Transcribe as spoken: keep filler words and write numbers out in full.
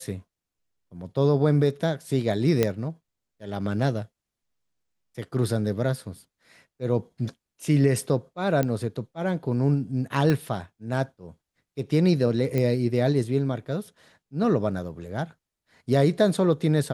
Sí, como todo buen beta, sigue al líder, ¿no? A la manada, se cruzan de brazos. Pero mm, si les toparan o se toparan con un alfa nato que tiene ideole- eh, ideales bien marcados, no lo van a doblegar. Y ahí tan solo tienes